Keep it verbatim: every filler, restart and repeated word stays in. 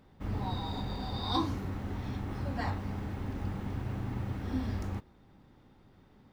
อ๋อคือแบบ